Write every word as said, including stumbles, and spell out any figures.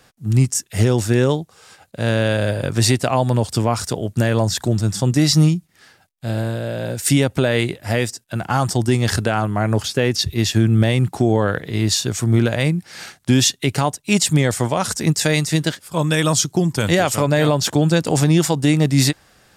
niet heel veel. Uh, we zitten allemaal nog te wachten op Nederlandse content van Disney. Uh, Viaplay heeft een aantal dingen gedaan, maar nog steeds is hun main core is uh, Formule één. Dus ik had iets meer verwacht in tweeëntwintig. Vooral Nederlandse content. Ja, vooral ja. Nederlandse content. Of in ieder geval dingen die ze